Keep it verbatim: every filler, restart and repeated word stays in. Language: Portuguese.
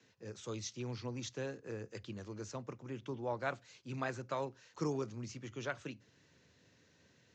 Só existia um jornalista aqui na delegação para cobrir todo o Algarve e mais a tal coroa de municípios que eu já referi.